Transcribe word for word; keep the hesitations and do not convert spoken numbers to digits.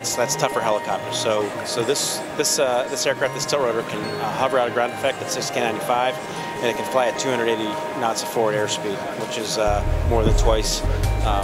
So that's tougher helicopters. So, so this this uh, this aircraft, this tiltrotor, can uh, hover out of ground effect at six K ninety-five, and it can fly at two hundred eighty knots of forward airspeed, which is uh, more than twice uh,